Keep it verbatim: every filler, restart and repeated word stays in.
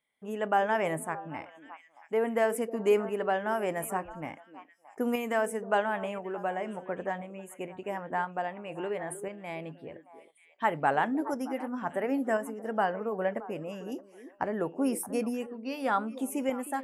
ගිහිල්ලා බලනවා වෙනසක් නැහැ. දෙවෙනි දවසෙත් උදේම ගිහිල්ලා බලනවා වෙනසක් නැහැ. තුන්වෙනි දවසෙත් බලනවා අනේ ඔයගොල්ලෝ බලයි මොකටද අනේ මේ ඉස්කෙරි ටික හැමදාම බලන්නේ මේගොල්ලෝ වෙනස් වෙන්නේ නැහැ නේ කියලා. හරි බලන්නකො දිගටම හතරවෙනි දවසේ විතර බලනකොට ඔයගලන්ට පෙනෙයි අර ලොකු ඉස්ගෙඩියෙකුගේ යම් කිසි වෙනසක්